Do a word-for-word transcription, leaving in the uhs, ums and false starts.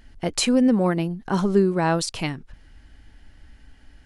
At two in the morning, a halloo roused camp.